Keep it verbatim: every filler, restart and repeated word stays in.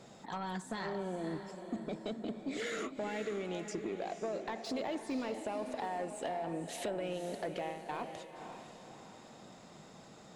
ourselves. Mm. Why do we need to do that? Well, actually, I see myself as um, filling a gap.